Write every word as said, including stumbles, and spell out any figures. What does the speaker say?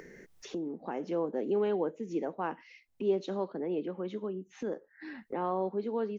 挺怀旧的，因为我自己的话毕业之后可能也就回去过一次，然后回去过一